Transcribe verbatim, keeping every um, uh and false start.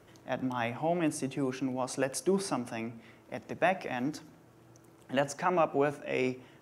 at my home institution was, let's do something at the back end. Let's come up with a